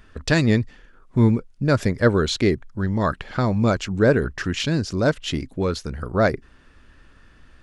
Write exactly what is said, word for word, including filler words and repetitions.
D'Artagnan, whom nothing ever escaped, remarked how much redder Truchen's left cheek was than her right.